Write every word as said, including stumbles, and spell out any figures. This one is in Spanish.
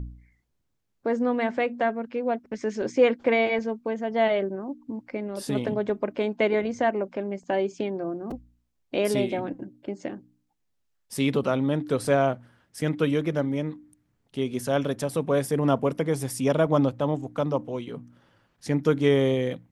pues no me afecta porque igual, pues eso, si él cree eso, pues allá él, ¿no? Como que no, no Sí, tengo yo por qué interiorizar lo que él me está diciendo, ¿no? Él, ella, sí, bueno, quien sea. sí, totalmente. O sea, siento yo que también que quizá el rechazo puede ser una puerta que se cierra cuando estamos buscando apoyo. Siento que